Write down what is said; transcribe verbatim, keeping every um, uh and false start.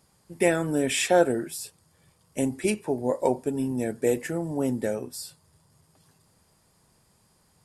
down their shutters, and people were opening their bedroom windows.